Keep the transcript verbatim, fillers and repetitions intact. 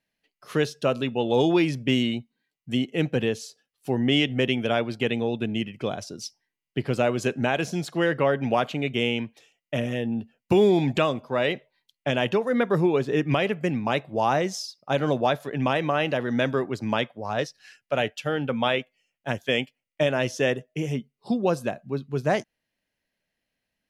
Chris Dudley will always be the impetus for me admitting that I was getting old and needed glasses, because I was at Madison Square Garden watching a game and boom, dunk, right? And I don't remember who it was. It might have been Mike Wise. I don't know why. For in my mind, I remember it was Mike Wise, but I turned to Mike, I think, and I said, hey, who was that? Was was that?